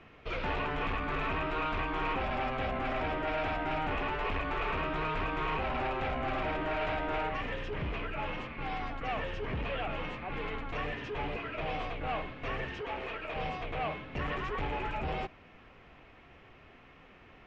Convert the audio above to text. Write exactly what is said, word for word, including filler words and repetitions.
Go!